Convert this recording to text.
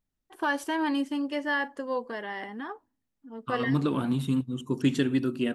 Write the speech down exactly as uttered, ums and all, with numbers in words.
First time Honey Singh के साथ वो करा है ना, हाँ, कोलैब। मतलब हनी सिंह ने उसको फीचर भी तो किया